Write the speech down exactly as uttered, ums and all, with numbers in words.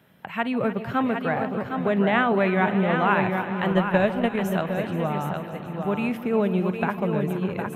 How do you overcome regret when now where you're at in your life and the version of yourself that you are, what do you feel when you look back on those years?